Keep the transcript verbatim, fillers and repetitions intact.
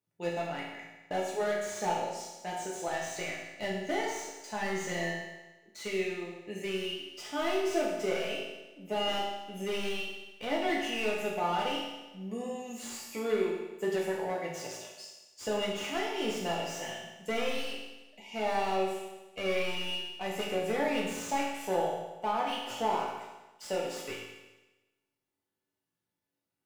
with a mic. That's where it settles. That's its last stand. And this ties in to the times of day that the energy of the body moves through the different organ systems. So in Chinese medicine, they have a, I think, a very insightful body clock, so to speak.